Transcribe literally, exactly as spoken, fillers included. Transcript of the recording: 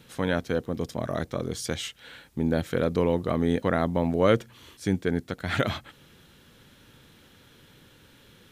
Fonyát egyébként ott van rajta az összes mindenféle dolog, ami korábban volt. Szintén itt akár a